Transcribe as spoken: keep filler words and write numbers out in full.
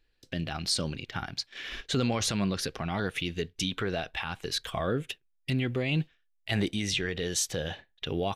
been down so many times. So the more someone looks at pornography, the deeper that path is carved in your brain and the easier it is to, to walk